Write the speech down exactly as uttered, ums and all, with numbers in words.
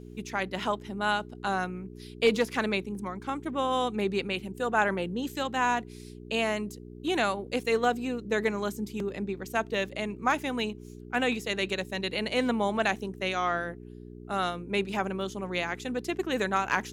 You tried to help him up. Um, it just kind of made things more uncomfortable. Maybe it made him feel bad or made me feel bad. And, you know, if they love you, they're going to listen to you and be receptive. And my family, I know you say they get offended. And in the moment, I think they are um, maybe have an emotional reaction. But typically, they're not actually